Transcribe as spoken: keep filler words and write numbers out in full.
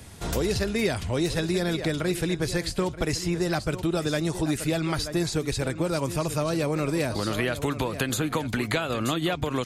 Hoy es el día, hoy es el día en el que el rey Felipe sexto preside la apertura del año judicial más tenso que se recuerda. Gonzalo Zavalla, buenos días. Buenos días, Pulpo. Tenso y complicado, no ya por los